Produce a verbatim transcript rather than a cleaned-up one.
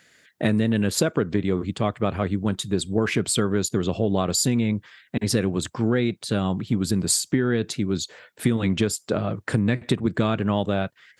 And then in a separate video, he talked about how he went to this worship service. There was a whole lot of singing, and he said it was great. Um, he was in the spirit. He was feeling just uh, connected with God and all that.